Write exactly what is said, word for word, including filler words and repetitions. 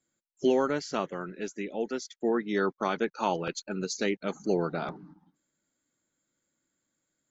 Florida Southern is the oldest four-year private college in the state of Florida.